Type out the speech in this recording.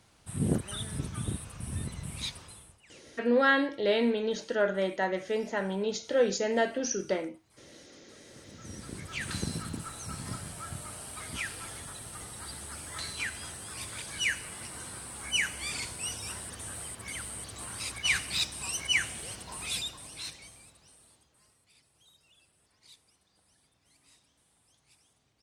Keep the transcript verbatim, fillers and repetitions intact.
Gobernuan lehen ministrorde eta defentsa ministro izendatu zuten.